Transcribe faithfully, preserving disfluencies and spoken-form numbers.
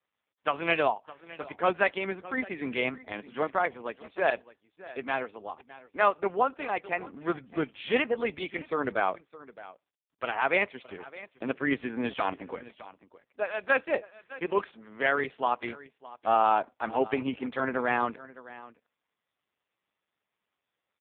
Doesn't at all. But because that game is a preseason game, and it's a joint practice, like you said, it matters a lot. Now, the one thing I can re- legitimately be concerned about, but I have answers to, in the preseason is Jonathan Quick. That, that's it. He looks very sloppy. Uh, I'm hoping he can turn it around.